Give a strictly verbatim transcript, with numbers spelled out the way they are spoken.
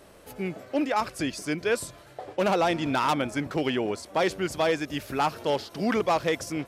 Um die achtzig sind es und allein die Namen sind kurios. Beispielsweise die Flachter Strudelbachhexen